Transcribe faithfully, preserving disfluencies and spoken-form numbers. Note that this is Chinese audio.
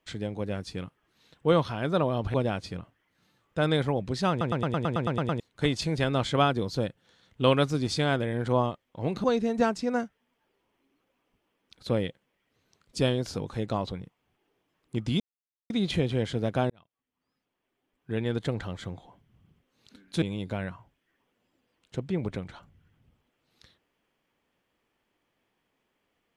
时间过假期了，我有孩子了，我要陪过假期了。但那个时候我不像你，可以清闲到十八九岁，搂着自己心爱的人说：“我们可过一天假期呢。”所以，鉴于此，我可以告诉你，你的的确确是在干扰人家的正常生活，最容易干扰，这并不正常。